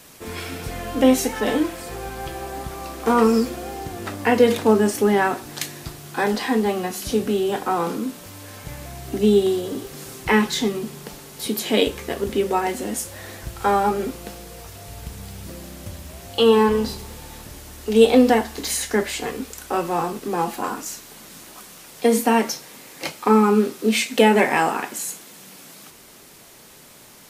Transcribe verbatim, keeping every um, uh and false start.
basically, um, I did pull this layout intending this to be um, the action to take that would be wisest. Um, and the in-depth description of um, Malphas is that um, you should gather allies.